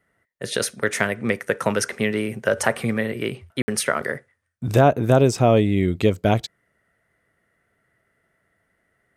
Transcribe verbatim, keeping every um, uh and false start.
It's just we're trying to make the Columbus community, the tech community, even stronger. That that is how you give back to